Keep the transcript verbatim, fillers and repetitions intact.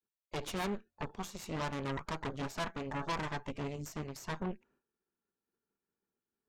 Etxean, oposizioaren aurkako jazarpen gogorragatik egin zen ezagun